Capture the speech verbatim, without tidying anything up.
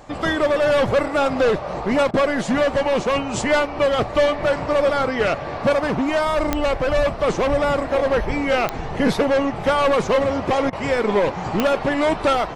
Tiro de Leo Fernández y apareció como sonceando Gastón dentro del área para desviar la pelota sobre el arco de Mejía, que se volcaba sobre el palo izquierdo. La pelota